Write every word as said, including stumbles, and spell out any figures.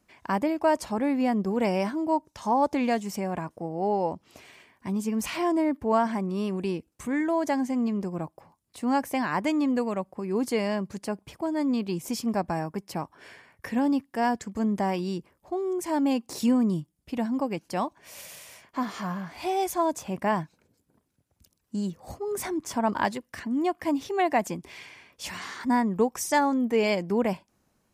아들과 저를 위한 노래 한 곡 더 들려주세요라고. 아니 지금 사연을 보아하니 우리 불로장생님도 그렇고 중학생 아드님도 그렇고 요즘 부쩍 피곤한 일이 있으신가 봐요. 그쵸? 그러니까 두 분 다 이 홍삼의 기운이 필요한 거겠죠? 하하, 해서 제가 이 홍삼처럼 아주 강력한 힘을 가진 시원한 록 사운드의 노래